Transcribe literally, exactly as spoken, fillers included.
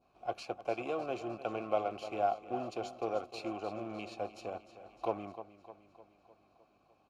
Acceptaria un Ajuntament valencià un gestor d'arxius amb un missatge com